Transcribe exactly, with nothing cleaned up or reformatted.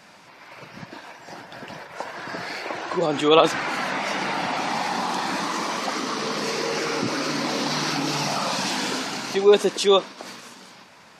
感觉了。第五次酒。